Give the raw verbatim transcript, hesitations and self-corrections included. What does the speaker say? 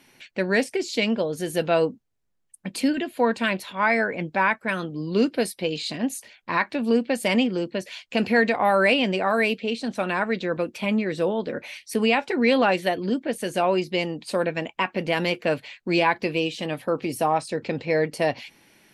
The risk of shingles is about two to four times higher in background lupus patients, active lupus, any lupus, compared to R A. And the R A patients on average are about ten years older. So we have to realize that lupus has always been sort of an epidemic of reactivation of herpes zoster compared to